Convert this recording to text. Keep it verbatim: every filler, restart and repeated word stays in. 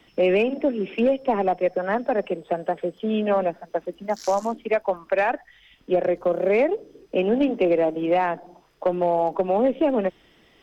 eventos y fiestas a la peatonal para que el santafesino o las santafesinas podamos ir a comprar y a recorrer en una integralidad. Como, como vos decías, bueno,